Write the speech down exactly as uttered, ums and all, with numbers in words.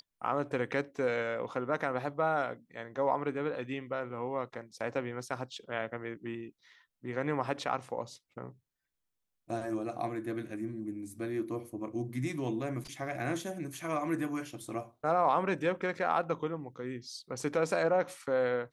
عمل تراكات. آه، وخلي بالك انا بحب بقى يعني جو عمرو دياب القديم بقى، اللي هو كان ساعتها بيمثل حدش يعني، كان بي بي- بيغني وما حدش عارفه اصلا، فاهم؟ ايوه، لا عمرو دياب القديم بالنسبه لي تحفه برضه، والجديد والله ما فيش حاجه يعني، انا شايف ان مفيش حاجه عمرو دياب وحشه بصراحه. لا لا، عمرو دياب كده كده عدى كل المقاييس. بس انت مثلا ايه رايك في